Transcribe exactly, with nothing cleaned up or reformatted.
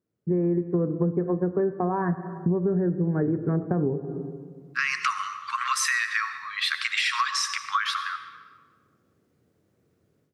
ver ele todo, porque qualquer coisa falar, ah, vou ver o resumo ali, pronto, acabou. É, então, quando você vê os, aqueles shorts que postam,